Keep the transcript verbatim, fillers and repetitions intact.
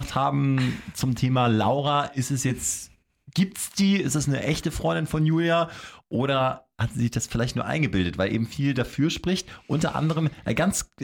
haben zum Thema Laura. Ist es jetzt, gibt's die? Ist es eine echte Freundin von Julia? Oder hat sie sich das vielleicht nur eingebildet, weil eben viel dafür spricht? Unter anderem, äh, ganz